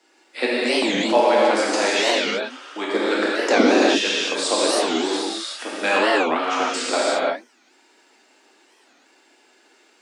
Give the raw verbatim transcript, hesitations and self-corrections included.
In the following presentation, we're going to look at the definition of solid tools from nil right to playback.